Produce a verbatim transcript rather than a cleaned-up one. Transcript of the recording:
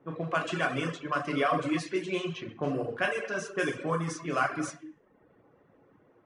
no compartilhamento de material de expediente, como canetas, telefones e lápis